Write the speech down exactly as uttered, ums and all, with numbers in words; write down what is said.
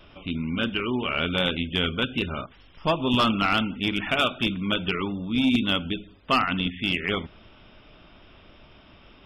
المدعو على إجابتها، فضلا عن إلحاق المدعوين بالطعن في عرض